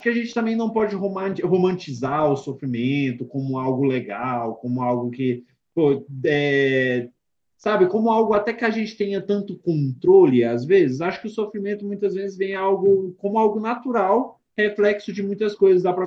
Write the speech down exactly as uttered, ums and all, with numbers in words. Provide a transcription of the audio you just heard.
que a gente também não pode romantizar o sofrimento como algo legal, como algo que, pô, é, sabe, como algo até que a gente tenha tanto controle, às vezes. Acho que o sofrimento muitas vezes vem algo, como algo natural, reflexo de muitas coisas da própria